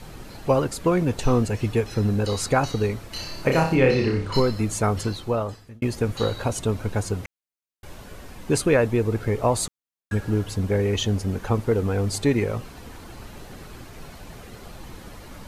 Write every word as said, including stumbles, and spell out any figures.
While exploring the tones I could get from the metal scaffolding, I got the idea to record these sounds as well and use them for a custom percussive drum. This way I'd be able to create all sorts of rhythmic loops and variations in the comfort of my own studio.